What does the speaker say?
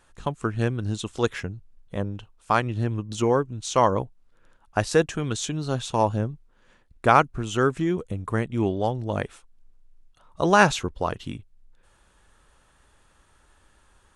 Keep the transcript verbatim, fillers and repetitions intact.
comfort him in his affliction, and, finding him absorbed in sorrow, I said to him as soon as I saw him, God preserve you and grant you a long life. Alas, replied he,